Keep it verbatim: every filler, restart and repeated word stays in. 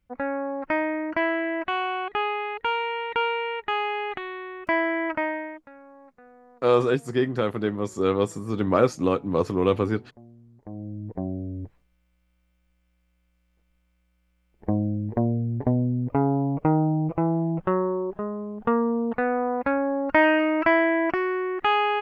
Das ist echt das Gegenteil von dem, was, was zu den meisten Leuten in Barcelona passiert.